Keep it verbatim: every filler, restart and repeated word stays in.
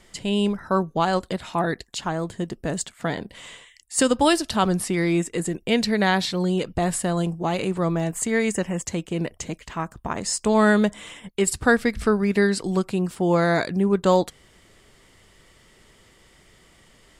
tame her wild at heart childhood best friend. So The Boys of Tommen series is an internationally best-selling Y A romance series that has taken TikTok by storm. It's perfect for readers looking for new adult